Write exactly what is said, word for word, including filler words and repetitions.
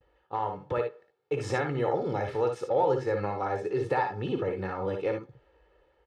Um, but examine your own life. Let's all examine our lives. Is that me right now? Like, am